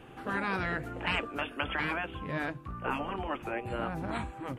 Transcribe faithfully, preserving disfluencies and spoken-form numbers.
for another. Hey, Mister Travis? Yeah? Uh, one more thing. Uh, uh-huh.